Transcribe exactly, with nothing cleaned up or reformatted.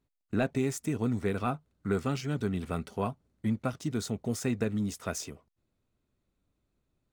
L'A P S T renouvellera, le vingt juin deux mille vingt-trois, une partie de son conseil d'administration.